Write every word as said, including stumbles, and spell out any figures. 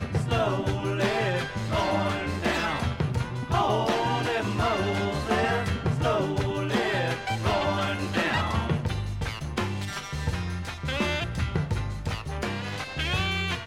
slowly going down. Holy Moses, slowly going down.